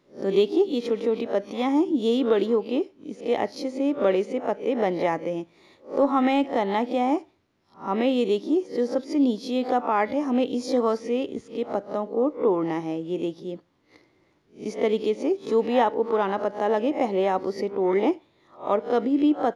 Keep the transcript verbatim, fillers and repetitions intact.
तो देखिए ये छोटी छोटी पत्तियां हैं, यही बड़ी होके इसके अच्छे से बड़े से पत्ते बन जाते हैं। तो हमें करना क्या है, हमें ये देखिए जो सबसे नीचे का पार्ट है, हमें इस जगह से इसके पत्तों को तोड़ना है। ये देखिए इस तरीके से जो भी आपको पुराना पत्ता लगे पहले आप उसे तोड़ लें। और कभी भी पत्ता